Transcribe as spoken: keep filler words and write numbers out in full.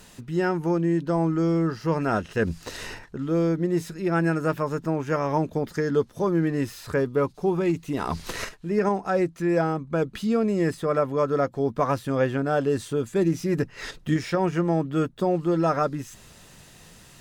Bienvenue dans le journal. Le ministre iranien des Affaires étrangères a rencontré le Premier ministre koweïtien. L'Iran a été un pionnier sur la voie de la coopération régionale et se félicite du changement de ton de l'Arabie